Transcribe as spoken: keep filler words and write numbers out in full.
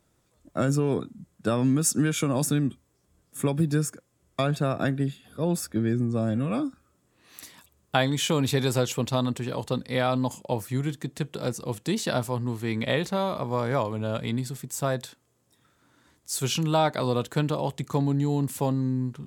Also, da müssten wir schon aus dem Floppy-Disk-Alter eigentlich raus gewesen sein, oder? Eigentlich schon. Ich hätte jetzt halt spontan natürlich auch dann eher noch auf Judith getippt als auf dich, einfach nur wegen älter. Aber ja, wenn da eh nicht so viel Zeit zwischenlag, also das könnte auch die Kommunion von